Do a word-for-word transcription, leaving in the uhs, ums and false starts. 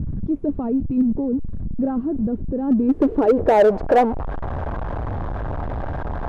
ਕਿ ਸਫਾਈ ਟੀਮ ਕੋਲ ਗ੍ਰਾਹਕ ਦਫ਼ਤਰਾਂ ਦੇ ਸਫਾਈ ਕਾਰਜਕ੍ਰਮ